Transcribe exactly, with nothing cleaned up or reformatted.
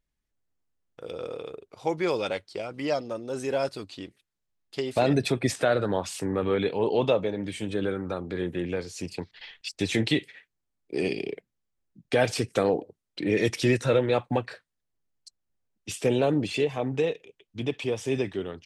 Ee, Hobi olarak ya. Bir yandan da ziraat okuyayım. Ben Keyfi. de çok isterdim aslında böyle. O, o da benim düşüncelerimden biriydi ilerisi için. İşte çünkü e, gerçekten o e, etkili tarım yapmak istenilen bir şey. Hem de bir de piyasayı da görüyorsun.